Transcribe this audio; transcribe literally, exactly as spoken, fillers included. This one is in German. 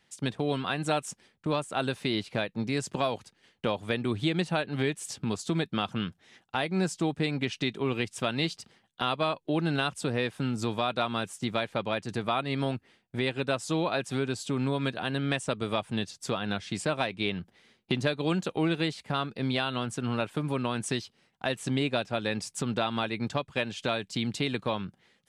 mit hohem Einsatz. Du hast alle Fähigkeiten, die es braucht. Doch wenn du hier mithalten willst, musst du mitmachen. Eigenes Doping gesteht Ulrich zwar nicht, aber ohne nachzuhelfen, so war damals die weit verbreitete Wahrnehmung, wäre das so, als würdest du nur mit einem Messer bewaffnet zu einer Schießerei gehen. Hintergrund: Ulrich kam im Jahr neunzehnhundertfünfundneunzig als Megatalent zum damaligen Top-Rennstall Team Telekom.